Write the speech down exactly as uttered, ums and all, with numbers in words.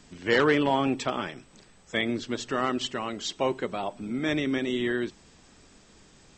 very long time. Things Mister Armstrong spoke about many, many years